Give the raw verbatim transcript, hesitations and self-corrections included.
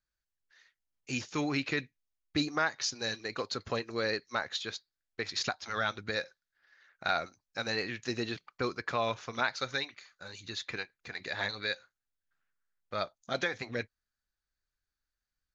he thought he could beat Max, and then it got to a point where Max just basically slapped him around a bit, um, and then it, they, they just built the car for Max, I think, and he just couldn't couldn't get a hang of it. But I don't think Red